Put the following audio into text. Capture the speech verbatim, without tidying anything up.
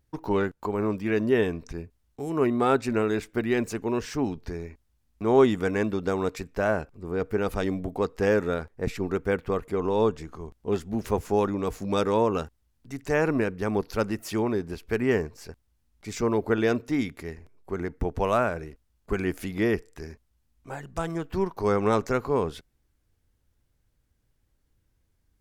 Turco è come non dire niente. Uno immagina le esperienze conosciute. Noi, venendo da una città dove appena fai un buco a terra esce un reperto archeologico o sbuffa fuori una fumarola, di Terme abbiamo tradizione ed esperienza. Ci sono quelle antiche, quelle popolari, quelle fighette, ma il bagno turco è un'altra cosa.